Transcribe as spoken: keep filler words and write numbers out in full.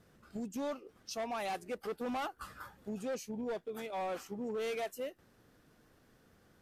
পুজোর সময় আজকে প্রথমা পুজো শুরু অটোমে শুরু হয়ে গেছে।